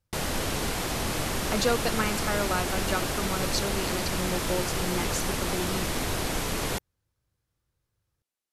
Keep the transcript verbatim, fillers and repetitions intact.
I joke that my entire life I've jumped from one absurdly unattainable goal to the next with a belief.